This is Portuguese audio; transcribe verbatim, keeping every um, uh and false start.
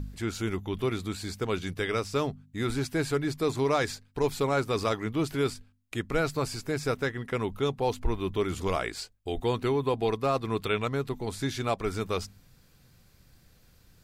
os suinocultores dos sistemas de integração e os extensionistas rurais, profissionais das agroindústrias, que prestam assistência técnica no campo aos produtores rurais. O conteúdo abordado no treinamento consiste na apresentação